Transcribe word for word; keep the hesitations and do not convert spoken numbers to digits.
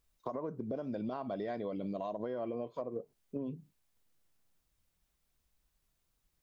خرجوا الدبانه من المعمل يعني، ولا من العربيه، ولا من الخرج؟